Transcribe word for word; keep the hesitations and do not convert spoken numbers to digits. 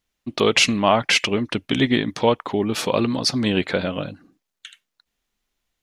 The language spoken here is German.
Auf den deutschen Markt strömte billige Importkohle vor allem aus Amerika herein.